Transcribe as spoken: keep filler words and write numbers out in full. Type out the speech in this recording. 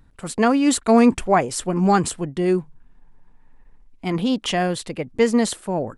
'Twas no use going twice when once would do. And he chose to get business forward.